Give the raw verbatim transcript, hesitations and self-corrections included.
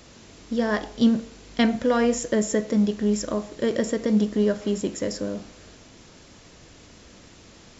ya im~ employs a certain degrees of a a certain degree of physics as well